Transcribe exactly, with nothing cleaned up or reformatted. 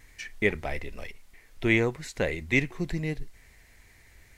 এর বাইরে নয়। তো এই অবস্থায় দীর্ঘদিনের